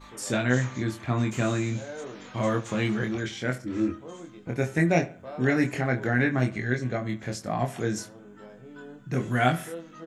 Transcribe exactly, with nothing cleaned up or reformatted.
Center, he was Penalty killing, power play, regular shift. Mm-hmm. But the thing that really kind of grinded my gears and got me pissed off was the ref